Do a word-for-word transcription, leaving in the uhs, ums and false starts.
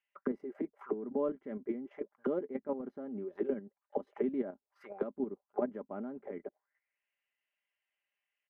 Pacific floorball championship दर एका वर्सा न्यूझीलंड, ऑस्ट्रेलिया, सिंगापूर वा जपानान खेळटा.